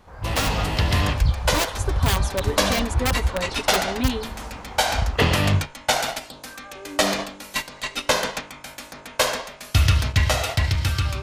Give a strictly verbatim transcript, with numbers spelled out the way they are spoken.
That's the password which James Gladithwaite had given me.